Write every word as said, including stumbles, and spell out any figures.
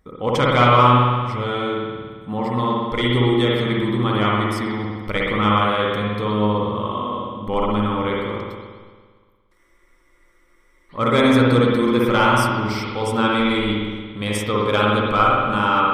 Očakávam, že možno prídu ľudia, ktorí budú mať ambíciu prekonávať aj tento Boardmanov rekord. Organizátori Tour de France už oznámili miesto Grand Depart na